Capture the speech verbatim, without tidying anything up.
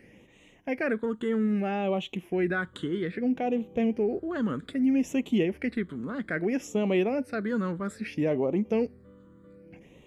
Aí, cara, eu coloquei um lá, eu acho que foi da Kei. Aí chegou um cara e perguntou, ué, mano, que anime é esse aqui? Aí eu fiquei tipo, ah, Kaguya-sama. Aí ele não sabia não, vou assistir agora. Então,